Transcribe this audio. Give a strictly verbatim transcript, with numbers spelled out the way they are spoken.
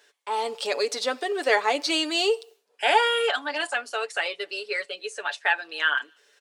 And can't wait to jump in with her. Hi, Jamie. Hey, oh my goodness, I'm so excited to be here. Thank you so much for having me on.